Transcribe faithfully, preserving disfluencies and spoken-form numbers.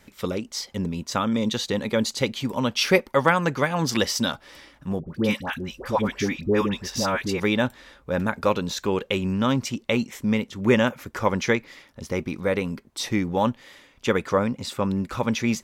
For late, in the meantime, me and Justin are going to take you on a trip around the grounds, listener. And we'll begin at the Coventry Building Society Arena, where Matt Godden scored a ninety-eighth minute winner for Coventry as they beat Reading two one. Jerry Crone is from Coventry's